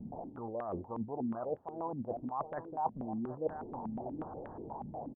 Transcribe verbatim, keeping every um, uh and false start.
gloves, those little metal filings that come off that crap and you use it.